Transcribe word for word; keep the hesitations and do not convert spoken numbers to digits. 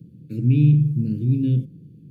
Armee, Marine